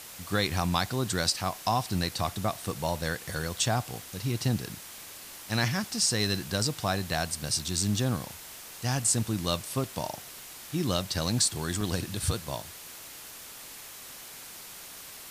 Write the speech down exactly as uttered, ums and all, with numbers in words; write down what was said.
Great how Michael addressed how often they talked about football there at Ariel Chapel that he attended. And I have to say that it does apply to Dad's messages in general. Dad simply loved football. He loved telling stories related to football.